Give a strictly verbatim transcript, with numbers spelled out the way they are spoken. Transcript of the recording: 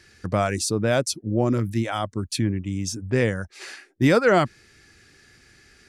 your body. So that's one of the opportunities there. The other opportunity